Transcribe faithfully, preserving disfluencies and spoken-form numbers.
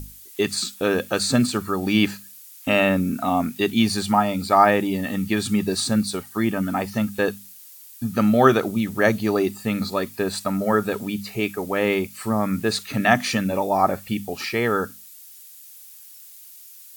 it's a, a sense of relief, and um, it eases my anxiety and, and gives me this sense of freedom. And I think that the more that we regulate things like this, the more that we take away from this connection that a lot of people share.